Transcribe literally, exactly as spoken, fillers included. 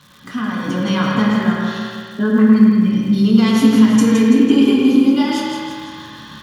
看了也就那样，但是呢，然后他说你你应该去看，就是你你应该